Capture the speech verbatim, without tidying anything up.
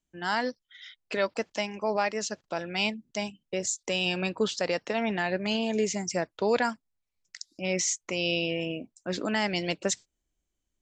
profesional. Creo que tengo varias actualmente. Este, me gustaría terminar mi licenciatura. Este, es una de mis metas